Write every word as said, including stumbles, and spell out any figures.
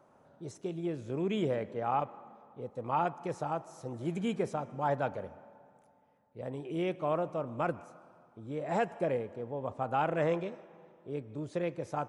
इसके लिए ज़रूरी है कि आप एतमाद के साथ, संजीदगी के साथ मुआहदा करें। यानी एक औरत और मर्द ये अहद करें कि वो वफ़ादार रहेंगे, एक दूसरे के साथ